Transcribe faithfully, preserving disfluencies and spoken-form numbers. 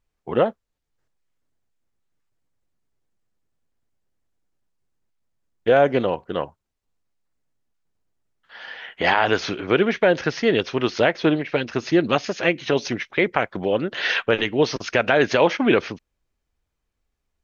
oder? Ja, genau, genau. Ja, das würde mich mal interessieren. Jetzt, wo du es sagst, würde mich mal interessieren, was ist eigentlich aus dem Spreepark geworden? Weil der große Skandal ist ja auch schon wieder fünf.